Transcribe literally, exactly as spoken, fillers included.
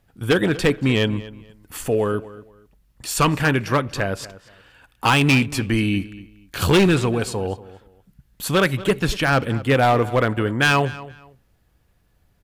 they're going to take me in for some kind of drug test. I need to be clean as a whistle so that I could get this job and get out of what I'm doing now.